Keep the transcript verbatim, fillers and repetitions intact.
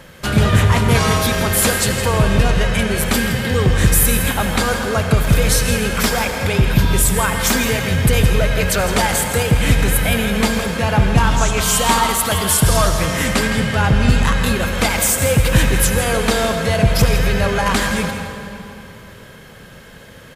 I never keep on searching for another in this deep blue. See, I'm hooked like a fish eating crack bait. It's why I treat every day like it's our last date. Cause any moment that I'm not by your side, it's like I'm starving. When you buy me, I eat a fat steak. It's rare love that I'm craving a lot. You